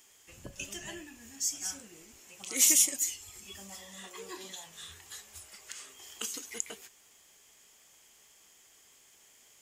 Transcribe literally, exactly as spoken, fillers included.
Ito ano naman, sisiw yun? Hindi ka marunong maglutunan.